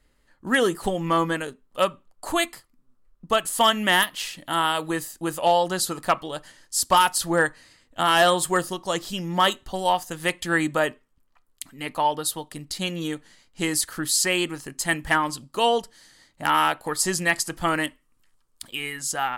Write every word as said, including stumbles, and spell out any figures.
Really cool moment. A, a quick but fun match uh, with, with Aldis, with a couple of spots where uh, Ellsworth looked like he might pull off the victory, but Nick Aldis will continue his crusade with the ten pounds of gold. Uh, of course, his next opponent is uh,